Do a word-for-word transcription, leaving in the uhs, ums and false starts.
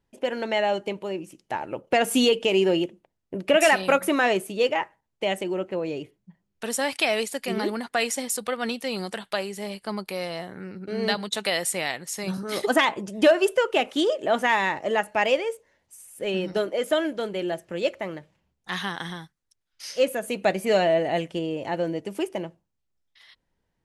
pero no me ha dado tiempo de visitarlo. Pero sí he querido ir. Creo que la Sí. próxima vez, si llega, te aseguro que voy a ir. Pero sabes que he visto que en Ujú. algunos países es súper bonito y en otros países es como que mm, da Mm, mucho que desear, sí. ajá. O sea, yo he visto que aquí, o sea, las paredes eh, Ujú. don- eh, son donde las proyectan, ¿no? Ajá, ajá. Es así parecido al, al que a donde tú fuiste, ¿no?